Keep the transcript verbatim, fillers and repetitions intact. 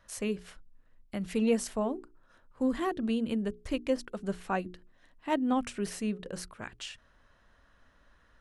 safe, and Phileas Fogg, who had been in the thickest of the fight, had not received a scratch.